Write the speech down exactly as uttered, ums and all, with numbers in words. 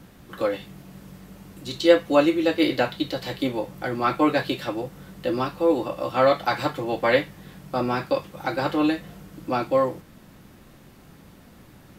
কৰে যেতিয়া পোৱালি বিলাকে এই দাঁতকিটা থাকিব আৰু মাকৰ গাখীৰ খাব তে মাকৰ হাড়ত আঘাত হ'ব পাৰে বা মাকৰ আঘাত হ'লে মাকৰ